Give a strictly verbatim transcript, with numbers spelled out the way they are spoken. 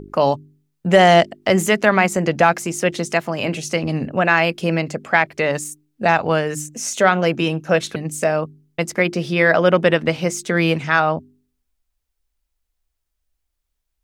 The azithromycin to doxy switch is definitely interesting. And when I came into practice, that was strongly being pushed. And so it's great to hear a little bit of the history and how